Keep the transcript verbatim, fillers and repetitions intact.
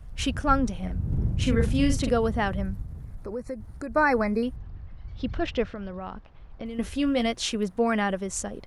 She clung to him. She refused to go without him. But with a goodbye, Wendy. He pushed her from the rock, and in a few minutes she was borne out of his sight.